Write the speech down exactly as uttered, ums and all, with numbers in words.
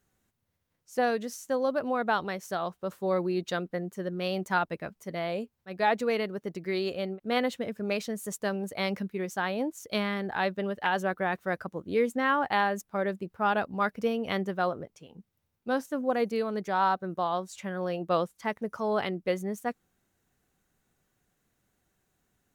So, just a little bit more about myself before we jump into the main topic of today. I graduated with a degree in Management Information Systems and Computer Science, and I've been with ASRock RAC for a couple of years now as part of the product marketing and development team. Most of what I do on the job involves channeling both technical and business